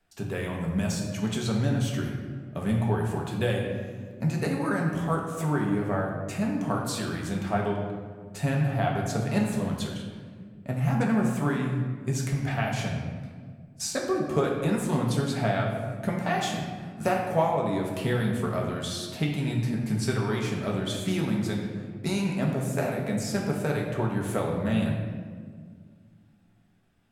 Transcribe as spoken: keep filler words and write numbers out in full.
Today on The Message, which is a ministry of Inquiry for Today. And today we're in part three of our ten-part series entitled ten Habits of Influencers. And habit number three is compassion. Simply put, influencers have compassion. That quality of caring for others, taking into consideration others' feelings, and being empathetic and sympathetic toward your fellow man.